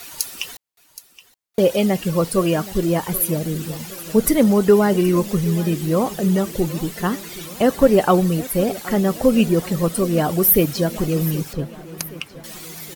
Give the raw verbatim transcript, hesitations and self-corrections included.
ena kihoto gya kuria aciarĩirwo gũtirĩ mũndũ wagĩrĩirwo kũhinyĩrĩrio na kũgirĩka ekũria aumĩte kana kũgirio kihoto gya gũcenjia kũrĩa aumĩte